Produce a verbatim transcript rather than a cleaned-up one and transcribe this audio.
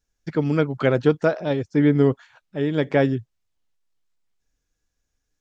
Así como una cucarachota, ahí estoy viendo ahí en la calle.